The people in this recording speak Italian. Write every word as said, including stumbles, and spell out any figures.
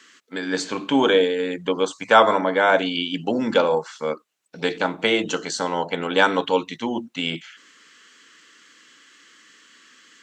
nelle strutture dove ospitavano magari i bungalow del campeggio che sono, che non li hanno tolti tutti,